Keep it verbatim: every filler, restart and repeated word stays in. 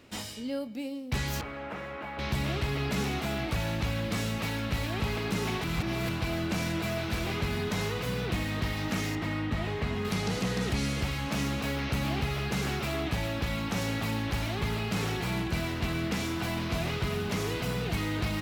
любить.